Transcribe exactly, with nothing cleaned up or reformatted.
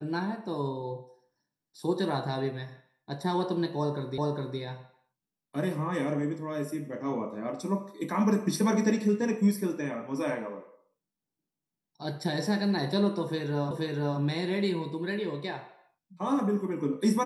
करना है तो सोच रहा था अभी मैं। अच्छा हुआ तुमने कॉल कर दिया कॉल कर दिया। अरे हाँ यार, मैं भी थोड़ा ऐसे ही बैठा हुआ था यार। चलो एक काम करते, पिछले बार की तरह खेलते हैं ना, क्विज खेलते हैं यार, मजा आएगा भाई। अच्छा ऐसा करना है, चलो तो फिर फिर मैं रेडी हूँ, तुम रेडी हो क्या? हाँ हाँ, बिल्कुल बिल्कुल, इस बार